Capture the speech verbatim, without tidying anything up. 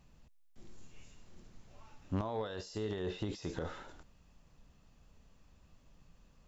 новая серия фиксиков